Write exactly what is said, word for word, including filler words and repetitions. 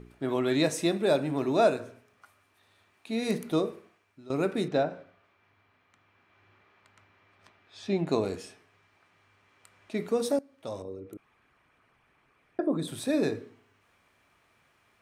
me volvería siempre al mismo lugar. Que esto lo repita cinco veces. ¿Qué cosa? Todo. ¿Sabes por qué sucede?